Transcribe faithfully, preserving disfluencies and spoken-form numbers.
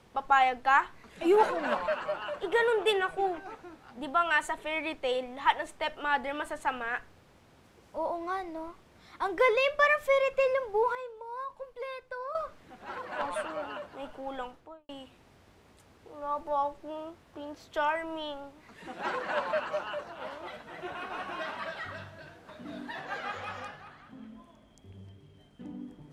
Papayag ka? Ayoko nga. Eh, ganun din ako. Di ba nga sa fairy tale, lahat ng stepmother masasama? Oo nga, no? Ang galing, parang fairy tale yung buhay mo. Kompleto. Kaso, may kulang pa eh. Wala pa akong Prince Charming.